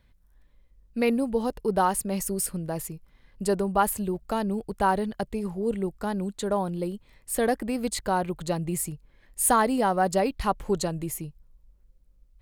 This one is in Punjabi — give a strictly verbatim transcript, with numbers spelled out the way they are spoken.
ਮੈਨੂੰ ਬਹੁਤ ਉਦਾਸ ਮਹਿਸੂਸ ਹੁੰਦਾ ਸੀ ਜਦੋਂ ਬੱਸ ਲੋਕਾਂ ਨੂੰ ਉਤਾਰਨ ਅਤੇ ਹੋਰ ਲੋਕਾਂ ਨੂੰ ਚੜ੍ਹਾਉਣ ਲਈ ਸੜਕ ਦੇ ਵਿਚਕਾਰ ਰੁਕ ਜਾਂਦੀ ਸੀ। ਸਾਰੀ ਆਵਾਜਾਈ ਠੱਪ ਹੋ ਜਾਂਦੀ ਸੀ।